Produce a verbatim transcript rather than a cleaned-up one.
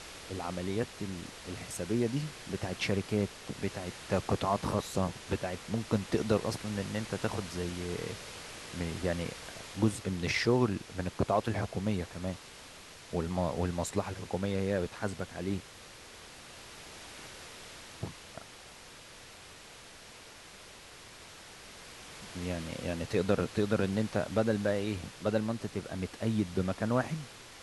العمليات ال- الحسابية دي بتاعت شركات، بتاعت قطاعات خاصة، بتاعت ممكن تقدر اصلا ان انت تاخد زي م- يعني جزء من الشغل من القطاعات الحكومية كمان، والم... والمصلحة الحكومية هي بتحاسبك عليه. يعني يعني تقدر تقدر ان انت بدل بقى ايه، بدل ما انت تبقى متقيد بمكان واحد،